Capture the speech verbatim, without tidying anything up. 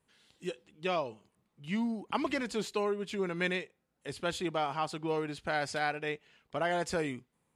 Yo, you. I'm gonna get into a story with you in a minute, especially about House of Glory this past Saturday. But I gotta tell you,